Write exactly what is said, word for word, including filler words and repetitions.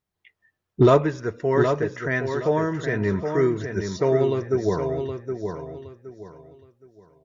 Love is the force Love that transforms and improves the soul of the world.